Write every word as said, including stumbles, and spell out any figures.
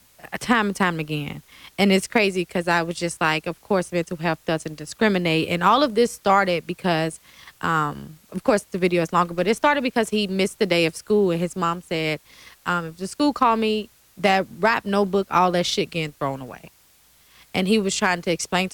time and time again. And it's crazy because I was just like, of course, mental health doesn't discriminate. And all of this started because, um, of course, the video is longer, but it started because he missed the day of school. And his mom said, um, if the school called me, that rap notebook, all that shit getting thrown away. And he was trying to explain